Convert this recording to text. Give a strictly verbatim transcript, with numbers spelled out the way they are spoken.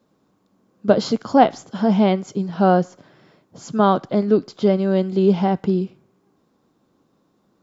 but she clasped her hands in hers smiled and looked genuinely happy